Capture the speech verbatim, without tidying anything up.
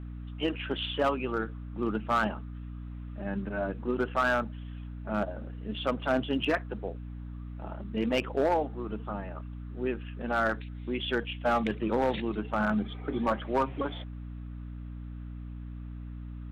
intracellular glutathione. And uh, glutathione uh, is sometimes injectable. Uh, they make oral glutathione. We've, in our research, found that the oral glutathione is pretty much worthless.